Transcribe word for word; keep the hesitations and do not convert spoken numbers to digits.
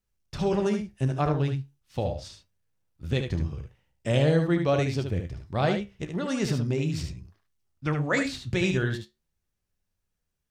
Totally and utterly false. Victimhood. Everybody's a victim, right? It really is amazing. The race baiters